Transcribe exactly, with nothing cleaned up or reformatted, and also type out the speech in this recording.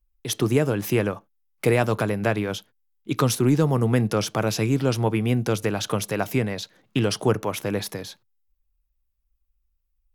estudiado el cielo, creado calendarios y construido monumentos para seguir los movimientos de las constelaciones y los cuerpos celestes.